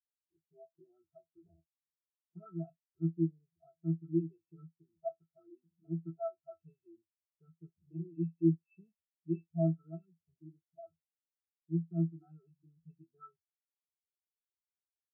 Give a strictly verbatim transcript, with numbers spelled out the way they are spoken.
It's actually uncomfortable. However, Muslims are socially the church in Baka Party. Most of our Caucasians dress with Middle Eastern chic, neat cardigans, and Buddhist monks. This sense of matter is being taken very